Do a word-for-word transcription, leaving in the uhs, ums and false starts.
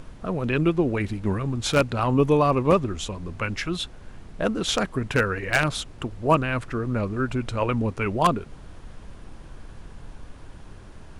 I went into the waiting room and sat down with a lot of others on the benches, and the secretary asked one after another to tell him what they wanted.